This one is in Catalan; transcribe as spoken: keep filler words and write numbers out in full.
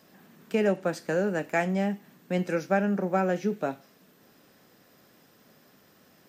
que éreu pescador de canya mentre us varen robar la jupa.